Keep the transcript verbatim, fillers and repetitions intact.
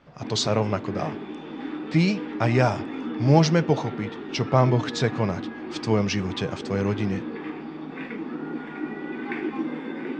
A to sa rovnako dá. Ty a ja môžeme pochopiť, čo Pán Boh chce konať v tvojom živote a v tvojej rodine.